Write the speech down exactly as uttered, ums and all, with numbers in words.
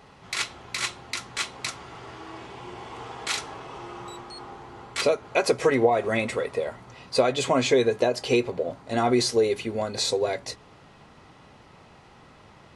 So that's a pretty wide range right there. So I just want to show you that that's capable. And obviously if you wanted to select